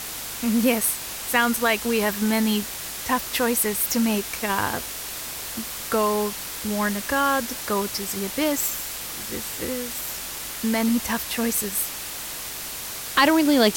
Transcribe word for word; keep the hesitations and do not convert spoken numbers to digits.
Yes, sounds like we have many tough choices to make. Uh, go warn a god, go to the abyss. This is many tough choices. I don't really like